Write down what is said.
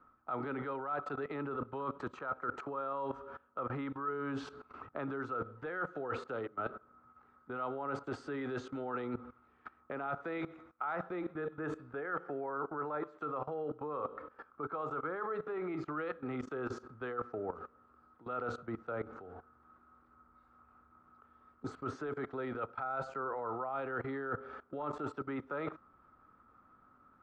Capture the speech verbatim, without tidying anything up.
I'm going to go right to the end of the book, to chapter twelve of Hebrews, and there's a therefore statement that I want us to see this morning. And I think I think that this therefore relates to the whole book. Because of everything he's written, he says, therefore, let us be thankful. Specifically, the pastor or writer here wants us to be thankful